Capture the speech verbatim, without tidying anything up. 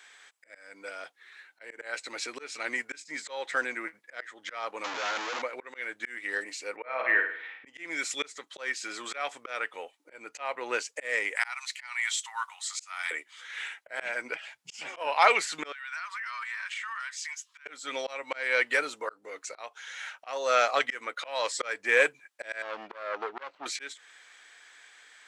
And uh, I had asked him, I said, listen, I need, this needs to all turn into an actual job when I'm done. What am I, what am I going to do here? And he said, well, here. And he gave me this list of places. It was alphabetical. And the top of the list, A, Adams County Historical Society. And so I was familiar with that. I was like, oh, yeah, sure. I've seen those in a lot of my uh, Gettysburg books. I'll I'll, uh, I'll give him a call. So I did. And uh, the rest was history.